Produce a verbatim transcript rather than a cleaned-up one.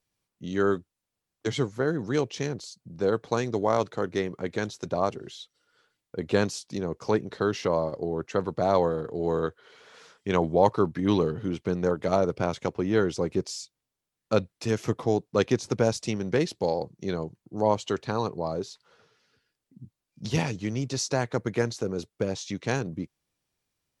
you're there's a very real chance they're playing the wild card game against the Dodgers, against, you know, Clayton Kershaw or Trevor Bauer or, you know, Walker Buehler, who's been their guy the past couple of years. Like, it's a difficult, like, it's the best team in baseball, you know, roster talent wise. Yeah, you need to stack up against them as best you can. Be